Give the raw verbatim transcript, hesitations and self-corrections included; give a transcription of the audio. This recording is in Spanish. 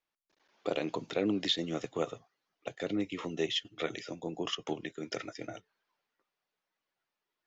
Para encontrar un diseño adecuado, la Carnegie Foundation realizó un concurso público internacional.